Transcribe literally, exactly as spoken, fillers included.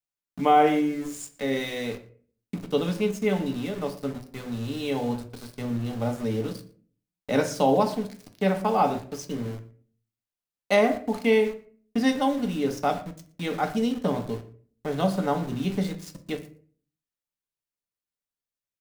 Mas, é, tipo, toda vez que a gente se reunia, nossos amigos se reuniam, outras pessoas se reuniam, brasileiros, era só o assunto que era falado. Tipo assim, é porque, principalmente na Hungria, sabe? Aqui nem tanto. Mas, nossa, na Hungria que a gente sentia